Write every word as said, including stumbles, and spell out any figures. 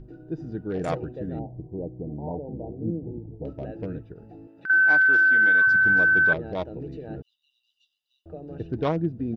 This is a great opportunity to collect any multiple nuisance, like on furniture. After a few minutes, you can let the dog off the leash. If the dog is being